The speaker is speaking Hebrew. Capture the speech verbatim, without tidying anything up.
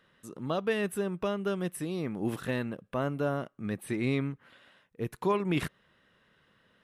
אז מה בעצם פנדה מציעים? ובכן, פנדה מציעים את כל מכ...